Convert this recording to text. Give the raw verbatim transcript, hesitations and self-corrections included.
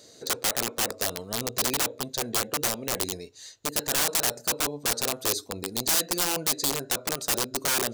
పాటలు పాడతాను, నన్ను తిరిగి రప్పించండి అంటూ దామిని అడిగింది. ఇక తర్వాత రతిక బాబు ప్రచారం చేసుకుంది. నిజాయితీగా ఉండి చేసిన తప్పులను సరిదిద్దుకోవాలని